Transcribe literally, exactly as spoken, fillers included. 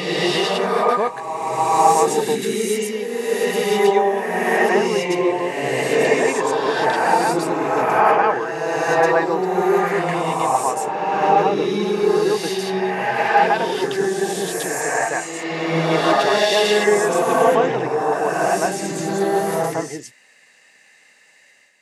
cook, possible to fuel, family table, tomatoes, which absolutely devoured, entitled Being Impossible. How to build a team that had a picture of success, in which our guest shares the vitally important lessons from his